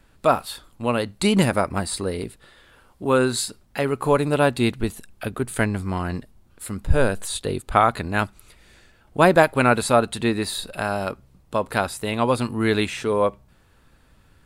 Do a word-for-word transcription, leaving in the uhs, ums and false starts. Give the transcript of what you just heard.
But what I did have up my sleeve was a recording that I did with a good friend of mine from Perth, Steve Parkin. Now, way back when I decided to do this uh, Bobcast thing, I wasn't really sure